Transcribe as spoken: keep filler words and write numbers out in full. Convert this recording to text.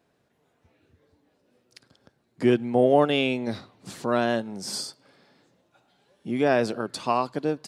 Good morning, friends. You guys are talkative